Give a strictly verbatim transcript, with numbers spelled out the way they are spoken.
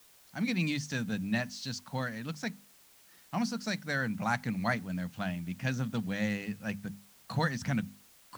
I'm getting used to the Nets just court. It looks like, almost looks like they're in black and white when they're playing because of the way, like the court is kind of